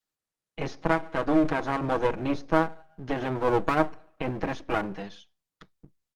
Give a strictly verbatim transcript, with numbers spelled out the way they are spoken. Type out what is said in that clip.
Es tracta d'un casal modernista desenvolupat en tres plantes.